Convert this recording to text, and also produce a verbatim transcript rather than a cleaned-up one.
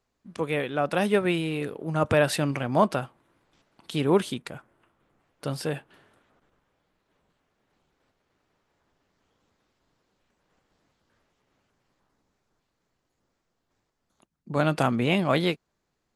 Porque la otra vez yo vi una operación remota, quirúrgica. Entonces, bueno, también, oye,